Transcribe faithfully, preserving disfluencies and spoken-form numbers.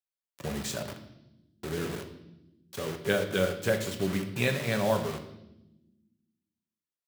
twenty-seven. So there it is. So uh, uh, Texas will be in Ann Arbor